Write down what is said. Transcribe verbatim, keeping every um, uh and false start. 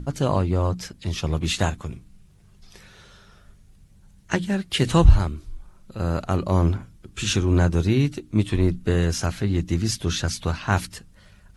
قرائت آیات انشالله بیشتر کنیم. اگر کتاب هم الان پیش رو ندارید، میتونید به صفحه دویست و شصت و هفت